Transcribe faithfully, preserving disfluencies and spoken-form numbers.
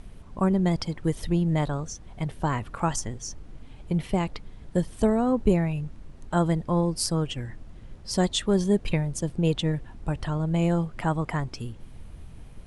ornamented with three medals and five crosses. In fact, the thorough bearing of an old soldier. Such was the appearance of Major Bartolomeo Cavalcanti.